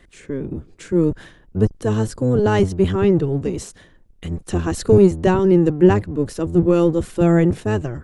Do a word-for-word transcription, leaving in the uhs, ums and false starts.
True, true. But Tarascon lies behind all this, and Tarascon is down in the black books of the world of fur and feather.